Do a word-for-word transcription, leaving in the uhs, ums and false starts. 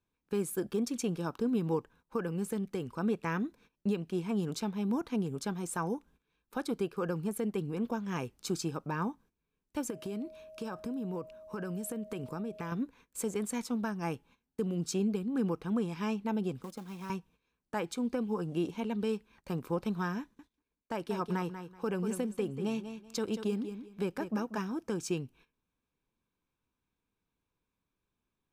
về dự kiến chương trình kỳ họp thứ mười một Hội đồng Nhân dân tỉnh khóa mười tám, nhiệm kỳ hai nghìn không trăm hai mươi mốt đến hai nghìn không trăm hai mươi sáu, Phó Chủ tịch Hội đồng Nhân dân tỉnh Nguyễn Quang Hải chủ trì họp báo. Theo dự kiến, kỳ họp thứ mười một Hội đồng Nhân dân tỉnh khóa mười tám sẽ diễn ra trong ba ngày, từ mùng chín đến mười một tháng mười hai năm hai nghìn không trăm hai mươi hai, tại Trung tâm Hội nghị hai mươi lăm B, thành phố Thanh Hóa. Tại kỳ họp này, Hội đồng Nhân dân tỉnh nghe, cho ý kiến về các báo cáo tờ trình